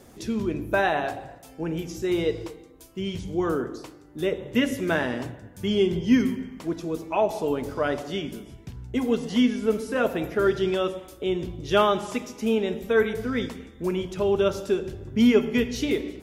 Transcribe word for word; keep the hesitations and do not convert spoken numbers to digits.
two and five, when he said these words, let this mind be in you, which was also in Christ Jesus. It was Jesus himself encouraging us in John sixteen and thirty-three when he told us to be of good cheer.